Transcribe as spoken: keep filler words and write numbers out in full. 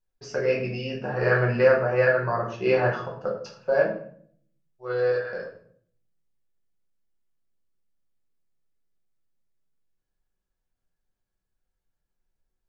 لسه جاي جديد، هيعمل لعبة، هيعمل معرفش ايه، هيخطط، فاهم. و